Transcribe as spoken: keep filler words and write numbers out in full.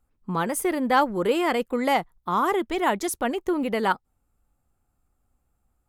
மனசு இருந்தா ஒரே அறைக்குள்ள ஆறு பேர் அட்ஜஸ்ட் பண்ணி தூங்கிடலாம்.